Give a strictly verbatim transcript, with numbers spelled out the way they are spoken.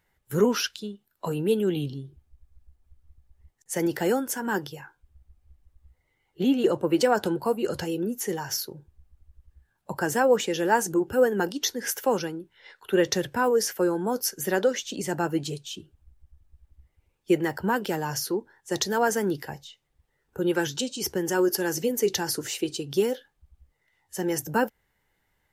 Wróżki o imieniu Lili. Zanikająca magia. Lili opowiedziała Tomkowi o tajemnicy lasu. Okazało się, że las był pełen magicznych stworzeń, które czerpały swoją moc z radości i zabawy dzieci. Jednak magia lasu zaczynała zanikać, ponieważ dzieci spędzały coraz więcej czasu w świecie gier, zamiast bawić